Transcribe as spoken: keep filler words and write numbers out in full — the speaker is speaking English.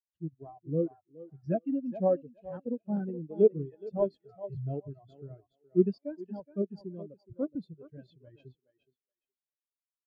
with Rob Loader, Executive in charge of capital planning and delivery at Telstra in Melbourne, Australia. We discussed how focusing on the purpose of the transformation